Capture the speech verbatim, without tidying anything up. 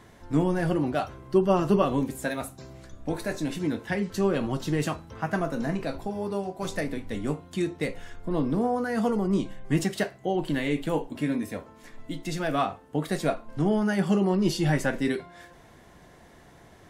脳内ホルモンがドバドバ分泌されます。僕たちの日々の体調やモチベーション、はたまた何か行動を起こしたいといった欲求って、この脳内ホルモンにめちゃくちゃ大きな影響を受けるんですよ。言ってしまえば、僕たちは脳内ホルモンに支配されている。